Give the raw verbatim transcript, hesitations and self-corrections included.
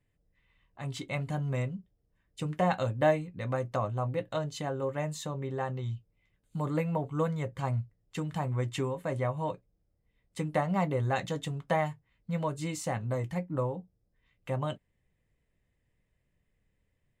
Anh chị em thân mến, chúng ta ở đây để bày tỏ lòng biết ơn cha Lorenzo Milani, một linh mục luôn nhiệt thành, trung thành với Chúa và giáo hội. Chứng tá Ngài để lại cho chúng ta như một di sản đầy thách đố. Cảm ơn